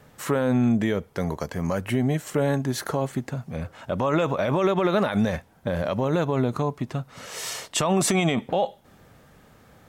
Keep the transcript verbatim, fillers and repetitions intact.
friend였던 것 같아요. My dreamy friend is coffee time. 네. 애벌레, 애벌레 벌레가 낫네. 네. 애벌레 벌레 커피 time. 정승희님, 어?